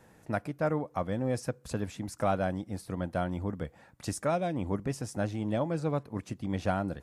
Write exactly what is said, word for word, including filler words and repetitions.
na kytaru a věnuje se především skládání instrumentální hudby. Při skládání hudby se snaží neomezovat určitými žánry.